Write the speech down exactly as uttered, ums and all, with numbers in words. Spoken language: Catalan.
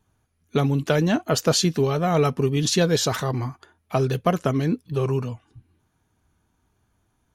La muntanya està situada a la província de Sajama, al departament d'Oruro.